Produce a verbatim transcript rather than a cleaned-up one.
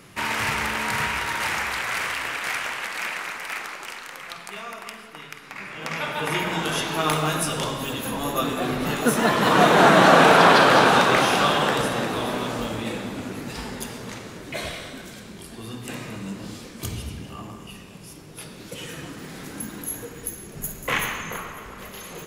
Ja, richtig. Wir versuchen in der Schikane reinzubauen für die Frauen, da die Militär sind. Schauen, dass die Frauen immer wieder. So sind die anderen nicht die Namen, ich weiß.